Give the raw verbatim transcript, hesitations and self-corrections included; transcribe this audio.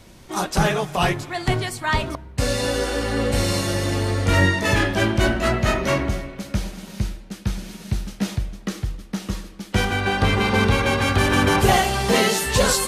A title fight. Religious right.